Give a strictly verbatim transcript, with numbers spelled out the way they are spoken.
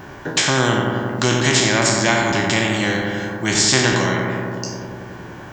er, good pitching, and that's exactly what they're getting here with Syndergaard.